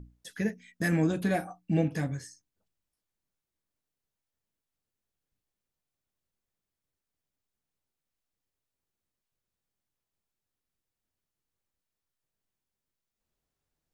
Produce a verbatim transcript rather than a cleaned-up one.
وكده. لا الموضوع طلع ممتع بس.